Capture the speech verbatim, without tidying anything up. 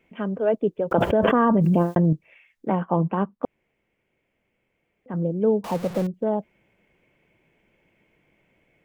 ทำธุรกิจเกี่ยวกับเสื้อผ้าเหมือนกันแต่ของตั๊กก็สำเร็จรูปค่ะจะเป็นเสื้อ